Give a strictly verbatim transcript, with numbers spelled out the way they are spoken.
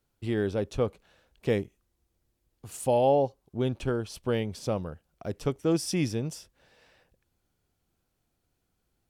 here is I took, okay, fall, winter, spring, summer. I took those seasons